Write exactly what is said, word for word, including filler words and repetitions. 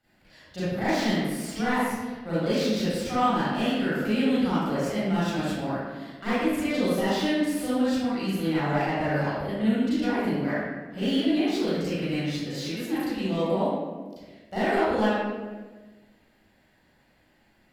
Depression, stress, relationships, trauma, anger, family conflicts, and much, much more. I can schedule sessions so much more easily now that I have BetterHelp and no need to drive anywhere. Hey, even Angela can take advantage of this. She doesn't have to be local. BetterHelp will have